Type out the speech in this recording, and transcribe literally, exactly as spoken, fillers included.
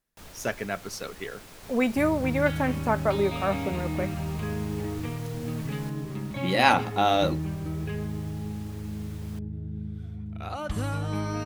second episode here. We do we do have time to talk about Leo Carlson real quick. Yeah. Uh...